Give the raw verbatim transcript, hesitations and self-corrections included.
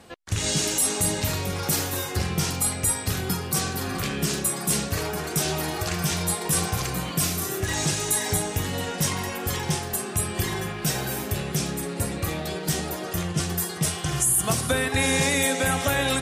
שמח בני